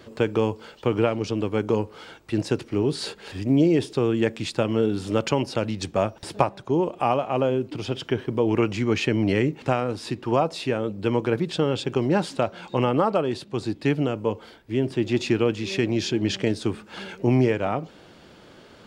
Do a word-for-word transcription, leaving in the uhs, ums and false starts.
tego programu rządowego pięćset plus. Nie jest to jakaś tam znacząca liczba spadku, ale, ale troszeczkę chyba urodziło się mniej. Ta sytuacja demograficzna naszego miasta, ona nadal jest pozytywna, bo więcej dzieci rodzi się niż mieszkańców umiera.